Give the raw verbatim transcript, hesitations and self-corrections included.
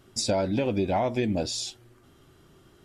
Ttɛelliɣ di lɛaḍima-s.